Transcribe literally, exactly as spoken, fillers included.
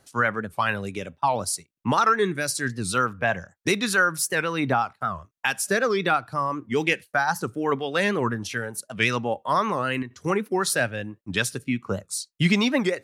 forever to finally get a policy. Modern investors deserve better. They deserve Steadily dot com. At Steadily dot com, you'll get fast, affordable landlord insurance available online twenty-four seven in just a few clicks. You can even get